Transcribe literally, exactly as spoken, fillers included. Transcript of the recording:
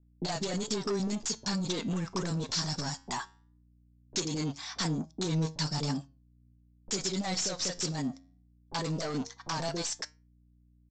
나비안이 들고 있는 지팡이를 물끄러미 바라보았다. 길이는 한 일 미터가량. 재질은 알 수 없었지만 아름다운 아라베스크